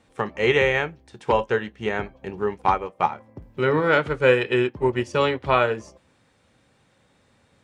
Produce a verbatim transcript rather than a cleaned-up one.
from eight A M to twelve thirty P M in room five oh five. Lumira F F A it will be selling pies